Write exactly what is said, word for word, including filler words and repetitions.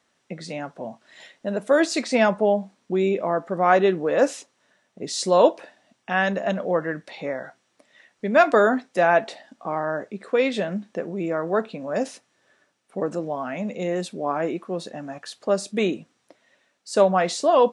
example. In the first example, we are provided with a slope and an ordered pair. Remember that our equation that we are working with for the line is y equals mx plus b. So my slope